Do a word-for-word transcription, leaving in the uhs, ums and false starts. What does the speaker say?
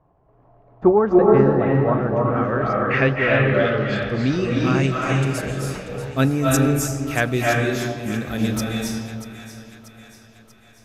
Towards the end, like one or two hours, how you add for me, I add tomato, onions, cabbage, and onions.